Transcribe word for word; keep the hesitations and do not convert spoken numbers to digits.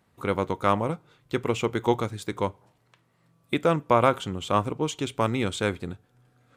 κρεβατοκάμαρα και προσωπικό καθιστικό. Ήταν παράξενος άνθρωπος και σπανίως έβγαινε.